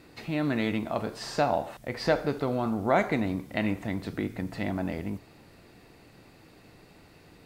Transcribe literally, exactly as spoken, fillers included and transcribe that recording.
contaminating of itself, except that the one reckoning anything to be contaminating